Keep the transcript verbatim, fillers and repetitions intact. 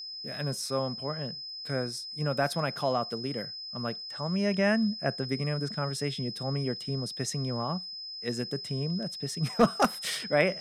Yeah, and it's so important because, you know, that's when I call out the leader. I'm like, tell me again, at the beginning of this conversation, you told me your team was pissing you off. Is it the team that's pissing you off, right?